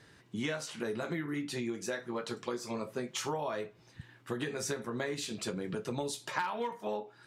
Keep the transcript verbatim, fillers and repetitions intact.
yesterday. Let me read to you exactly what took place. I want to thank Troy for getting this information to me. But the most powerful